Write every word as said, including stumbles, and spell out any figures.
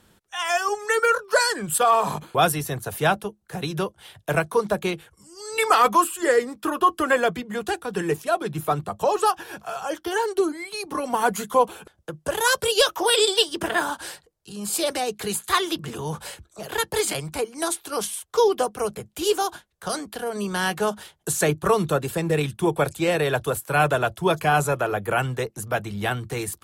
È un'emergenza! Quasi senza fiato, Carido racconta che Nimago si è introdotto nella biblioteca delle fiabe di Fantacosa alterando il libro magico. Proprio quel libro, insieme ai cristalli blu, rappresenta il nostro scudo protettivo contro Nimago. Sei pronto a difendere il tuo quartiere, la tua strada, la tua casa dalla grande, sbadigliante esplosione?